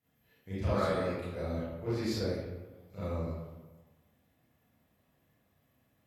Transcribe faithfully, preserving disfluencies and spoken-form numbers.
And he talks right. like, uh, what does he say? Um,